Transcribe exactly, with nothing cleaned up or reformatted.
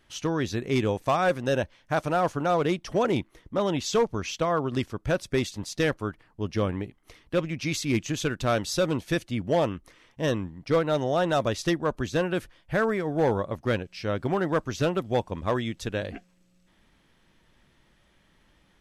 Stories at eight oh five, and then a half an hour from now at eight twenty, Melanie Soper, Star Relief for Pets based in Stamford, will join me. W G C H Visitor Time seven fifty-one, and joined on the line now by State Representative Harry Arora of Greenwich. Uh, good morning, Representative. Welcome. How are you today?